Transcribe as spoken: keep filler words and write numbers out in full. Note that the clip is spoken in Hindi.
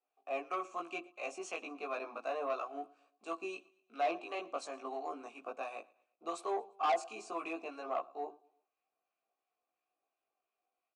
एंड्रॉइड फोन की एक ऐसी सेटिंग के बारे में बताने वाला हूं जो कि निन्यानवे परसेंट लोगों को नहीं पता है। दोस्तों आज की इस वीडियो के अंदर मैं आपको